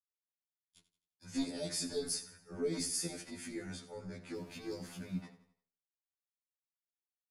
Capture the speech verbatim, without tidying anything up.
The accidents raised safety fears on the Kilkeel fleet.